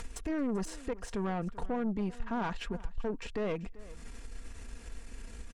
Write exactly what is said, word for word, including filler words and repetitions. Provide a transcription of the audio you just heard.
theory was fixed around corned beef hash with poached egg.